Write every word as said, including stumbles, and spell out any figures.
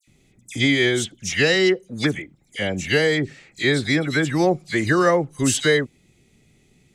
He is Jay Whitty, and Jay is the individual, the hero who saved